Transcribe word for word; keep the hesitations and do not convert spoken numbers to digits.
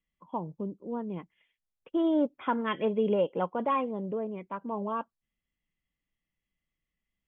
ของคุณอ้วนเนี่ยที่ทำงานเอดิเรกแล้วก็ได้เงินด้วยเนี่ยตักมองว่า